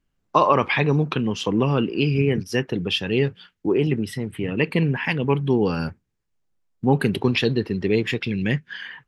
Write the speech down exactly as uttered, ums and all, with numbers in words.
اقرب حاجه ممكن نوصل لها لايه هي الذات البشريه وايه اللي بيساهم فيها. لكن حاجه برضو آه، ممكن تكون شدت انتباهي بشكل ما،